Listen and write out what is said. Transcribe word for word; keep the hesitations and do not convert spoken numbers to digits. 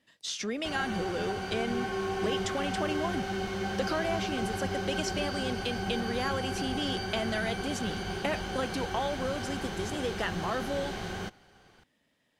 streaming on Hulu in late twenty twenty-one. The Kardashians, it's like the biggest family in, in, in reality T V, and they're at Disney. Like, do all roads lead to Disney? They've got Marvel.